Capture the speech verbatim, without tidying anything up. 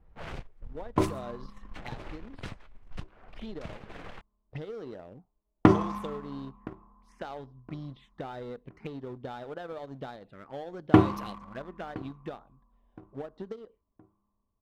What does Atkins, keto, paleo, Whole thirty, South Beach diet, potato diet, whatever all the diets are, all the diets out there, whatever diet you've done, what do they